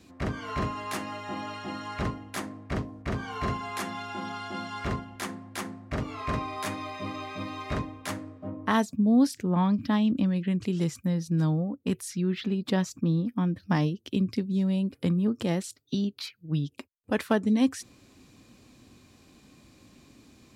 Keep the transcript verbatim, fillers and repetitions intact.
As most long-time Immigrantly listeners know, it's usually just me on the mic interviewing a new guest each week. But for the next